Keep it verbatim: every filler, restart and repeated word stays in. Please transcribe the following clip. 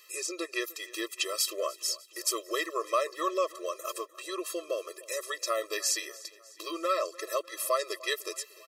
isn't a gift you give just once. It's a way to remind your loved one of a beautiful moment every time they see it. Blue Nile can help you find the gift that's